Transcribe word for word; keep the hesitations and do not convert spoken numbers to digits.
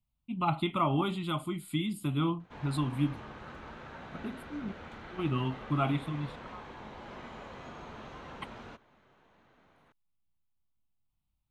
Embarquei pra hoje, já fui e fiz, entendeu? Resolvido. Até que foi, foi não, com o nariz todo.